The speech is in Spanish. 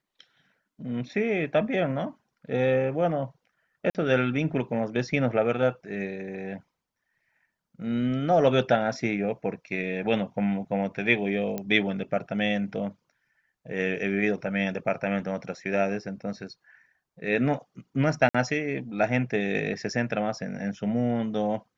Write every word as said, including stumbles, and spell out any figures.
Mm, sí, también, ¿no? Eh, bueno, eso del vínculo con los vecinos, la verdad, eh, no lo veo tan así yo, porque, bueno, como, como te digo, yo vivo en departamento, eh, he vivido también en departamento en otras ciudades, entonces, eh, no, no es tan así, la gente se centra más en, en su mundo,